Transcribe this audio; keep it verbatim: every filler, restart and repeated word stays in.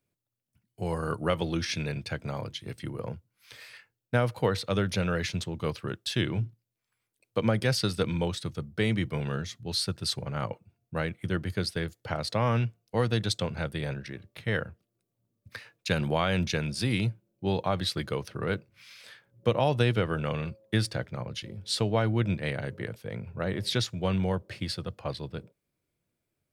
or revolution in technology, if you will. Now, of course, other generations will go through it too, but my guess is that most of the baby boomers will sit this one out, right? Either because they've passed on or they just don't have the energy to care. Gen Y and Gen Z will obviously go through it, but all they've ever known is technology. So why wouldn't A I be a thing, right? It's just one more piece of the puzzle that